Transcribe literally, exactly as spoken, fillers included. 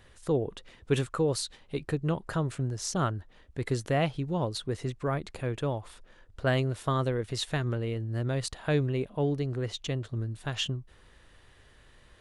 thought, but of course it could not come from the son, because there he was with his bright coat off, playing the father of his family in the most homely old English gentleman fashion.